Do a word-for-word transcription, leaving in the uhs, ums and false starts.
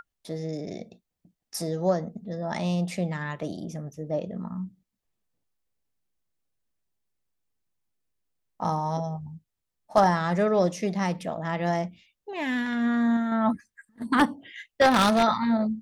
就是质问，就是说，哎，去哪里什么之类的吗？哦，会啊，就如果去太久，它就会喵，就好像说，嗯，